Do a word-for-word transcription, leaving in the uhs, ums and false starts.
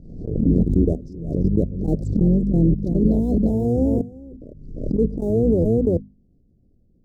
That's me again. And now, now, we call it